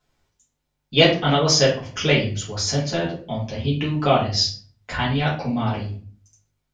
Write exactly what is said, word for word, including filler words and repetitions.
Yet another set of claims was centered on the Hindu goddess Kanya Kumari.